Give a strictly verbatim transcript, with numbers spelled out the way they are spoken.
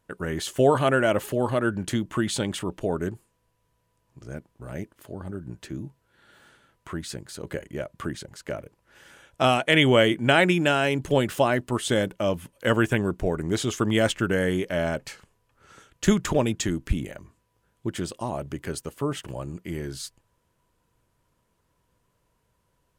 race. four hundred out of four hundred two precincts reported. Is that right? four hundred two precincts. Okay, yeah, precincts. Got it. Uh, anyway, ninety-nine point five percent of everything reporting. This is from yesterday at two twenty-two p.m., which is odd because the first one is